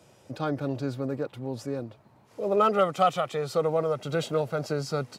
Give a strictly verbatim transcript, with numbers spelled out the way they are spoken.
time penalties when they get towards the end? Well, the Land Rover Triathlon is sort of one of the traditional offences that